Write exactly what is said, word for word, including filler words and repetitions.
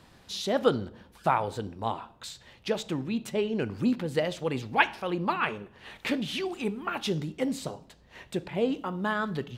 Seven thousand marks, just to retain and repossess what is rightfully mine. Can you imagine the insult? To pay a man that